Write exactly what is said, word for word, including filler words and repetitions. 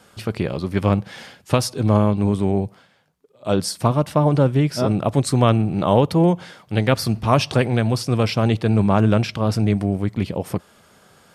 Verkehr. Also wir waren fast immer nur so als Fahrradfahrer unterwegs ja. und ab und zu mal ein Auto. Und dann gab es so ein paar Strecken, da mussten sie wahrscheinlich dann normale Landstraßen nehmen, wo wirklich auch Verkehr